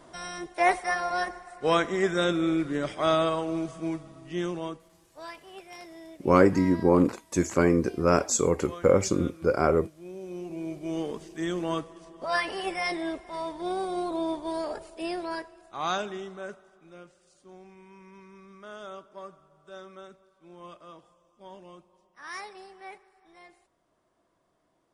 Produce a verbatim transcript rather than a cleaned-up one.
انتثرت وإذا البحار فجرت. Why do you want to find that sort of person, the Arab? وإذا القبور بعثرت علمت نفس ما قدمت وأخرت. علمت